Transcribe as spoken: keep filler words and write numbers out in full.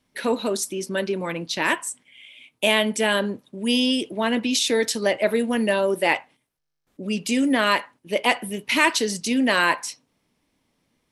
co-host these Monday morning chats. And um, we want to be sure to let everyone know that we do not, the, the patches do not